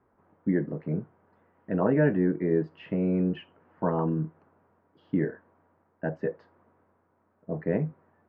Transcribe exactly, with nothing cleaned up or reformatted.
weird looking. And all you got to do is change from here. That's it. Okay?